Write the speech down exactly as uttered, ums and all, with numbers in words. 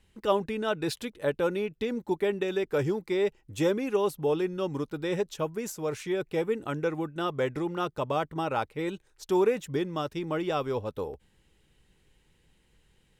કાઉન્ટીના district attorney Tim કુકેન્ડેલે કહ્યું કે Jamie rose બોલિનનો મૃતદેહ છવ્વીસ વર્ષીય કેવિન અંડરવુડના બેડરૂમના કબાટમાં રાખેલ સ્ટોરેજ બિનમાંથી મળી આવ્યો હતો.